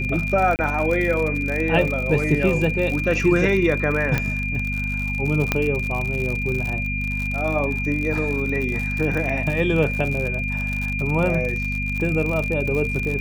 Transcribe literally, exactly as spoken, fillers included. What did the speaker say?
منطقة نحوية ومنية أي- بس في ولغوية الذكاء في وتشويهية كمان. وملوخية وطعمية وكل حاجة. اه وبتنجان وليا. ايه اللي دخلنا بقى؟ المهم ماشي. تقدر بقى في ادوات ذكاء